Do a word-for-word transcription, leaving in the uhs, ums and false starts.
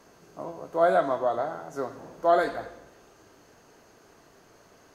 ဟောတွားရမှာပါလားဆိုတွားလိုက်တာ